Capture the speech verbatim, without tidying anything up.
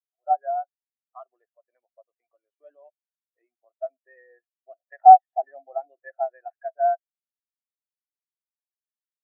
murallas, árboles cuando tenemos cuatro o cinco en el suelo, e importantes, bueno, tejas, salieron volando tejas de las casas.